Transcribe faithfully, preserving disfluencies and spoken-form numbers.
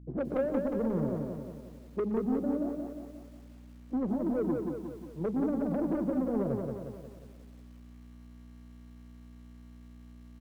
कि मदीना यहाँ से मदीना का हर